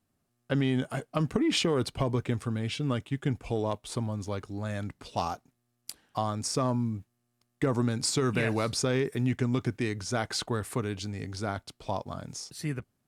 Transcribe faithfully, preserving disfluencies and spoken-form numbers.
I mean, I, I'm pretty sure it's public information. Like you can pull up someone's like land plot on some government survey yes. website, and you can look at the exact square footage and the exact plot lines. See, the